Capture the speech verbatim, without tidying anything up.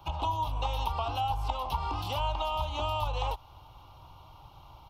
Tú en el palacio ya no llores.